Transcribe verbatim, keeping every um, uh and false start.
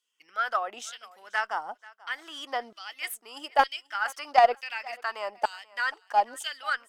ಸಿನಿಮಾದ ಆಡಿಷನ್ ಹೋದಾಗ ಅಲ್ಲಿ ನನ್ ಬಾಲ್ಯ ಸ್ನೇಹಿತಾನೆ ಕಾಸ್ಟಿಂಗ್ ಡೈರೆಕ್ಟರ್ ಆಗಿರ್ತಾನೆ ಅಂತ ನಾನ್ ಕನ್ಸಲ್ಲೂ ಅನ್ಕೊಂಡಿರ್ಲಿಲ್ಲ.